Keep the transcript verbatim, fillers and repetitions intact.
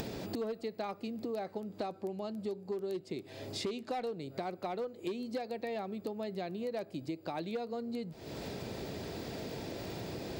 হয়েছে তা কিন্তু এখন তা প্রমাণযোগ্য রয়েছে। সেই কারণেই তার কারণ এই জায়গাটায় আমি তোমায় জানিয়ে রাখি যে কালিয়াগঞ্জে